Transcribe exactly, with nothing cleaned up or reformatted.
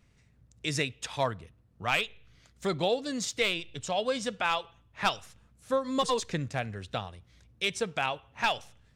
is a target, right? For Golden State, it's always about health. For most contenders, Donnie, it's about health.